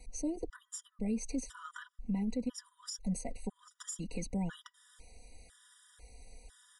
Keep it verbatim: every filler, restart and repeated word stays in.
So the prince embraced his father, mounted his horse, and set forth to seek his bride.